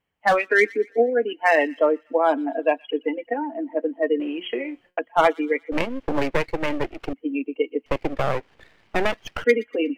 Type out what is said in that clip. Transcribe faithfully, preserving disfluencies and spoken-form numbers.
However, if you've already had dose one of AstraZeneca and haven't had any issues, ATAGI recommends, and we recommend that you continue to get your second dose. And that's critically